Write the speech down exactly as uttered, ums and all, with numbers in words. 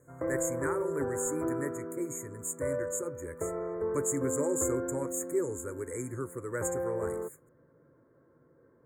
that she not only received an education in standard subjects, but she was also taught skills that would aid her for the rest of her life.